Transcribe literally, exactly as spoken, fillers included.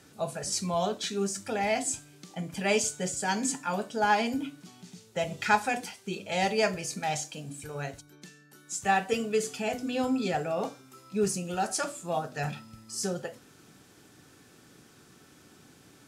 of a small juice glass and traced the sun's outline, then covered the area with masking fluid. Starting with cadmium yellow, using lots of water so the